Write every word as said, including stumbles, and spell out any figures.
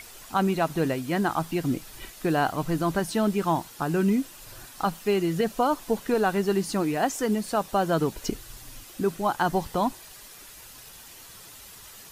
Amir Abdollahian a affirmé que la représentation d'Iran à l'ONU a fait des efforts pour que la résolution U S ne soit pas adoptée. Le point important